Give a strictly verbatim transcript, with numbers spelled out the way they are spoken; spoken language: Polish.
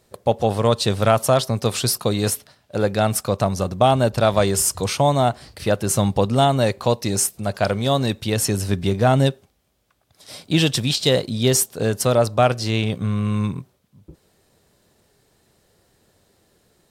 po powrocie wracasz, no to wszystko jest elegancko tam zadbane, trawa jest skoszona, kwiaty są podlane, kot jest nakarmiony, pies jest wybiegany i rzeczywiście jest coraz bardziej mm,